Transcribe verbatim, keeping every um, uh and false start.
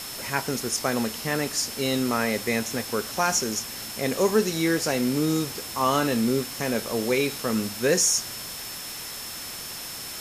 happens with spinal mechanics in my advanced neckwork classes. And over the years I moved on and moved kind of away from this